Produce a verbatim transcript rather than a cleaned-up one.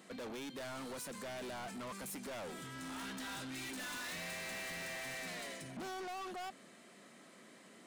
Padawidan wasagala na wakasigaw. Mulonggo